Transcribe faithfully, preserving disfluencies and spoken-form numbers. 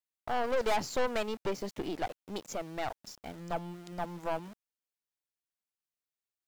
Oh look, there are so many places to eat, like Meats and Melts and Nom Nom Vom.